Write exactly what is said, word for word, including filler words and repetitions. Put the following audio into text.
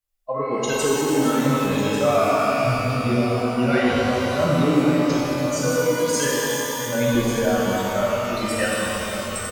Apropo, ce ați auzit înainte, era eram eu înainte să se înainte să ia chestia asta.